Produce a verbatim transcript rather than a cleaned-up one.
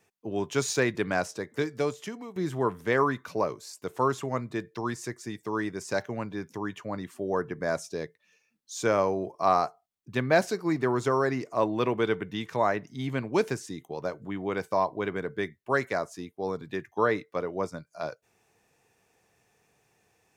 we'll just say domestic. Th- those two movies were very close. The first one did three sixty-three. The second one did three twenty-four domestic. So uh, domestically, there was already a little bit of a decline, even with a sequel that we would have thought would have been a big breakout sequel, and it did great, but it wasn't a